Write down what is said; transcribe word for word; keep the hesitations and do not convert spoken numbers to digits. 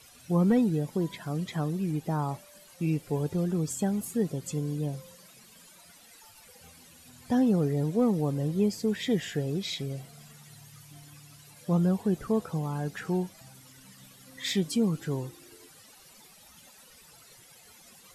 我们也会常常遇到与博多禄相似的经验。当有人问我们耶稣是谁时，我们会脱口而出，是救主。